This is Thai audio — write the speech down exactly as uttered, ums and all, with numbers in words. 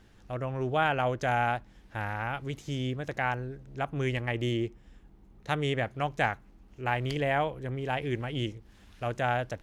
เราต้องรู้ว่าเราจะหาวิธีมาตรการรับมือยังไงดีถ้ามีแบบนอกจากรายนี้แล้วยังมีรายอื่นมาอีกเราจะจัด